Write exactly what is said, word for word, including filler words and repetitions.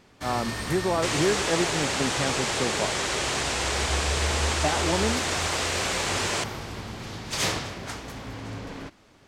Um, here's a lot. Of, here's everything that's been canceled so far. Batwoman.